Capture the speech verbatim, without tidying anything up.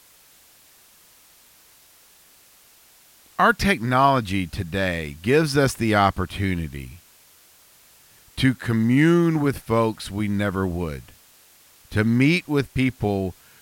Our technology today gives us the opportunity to commune with folks we never would, to meet with people